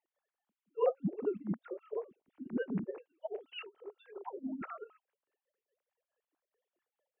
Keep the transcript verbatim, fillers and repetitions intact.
Dort wurde die Verfolgten in den Ausschuss der Kommunal.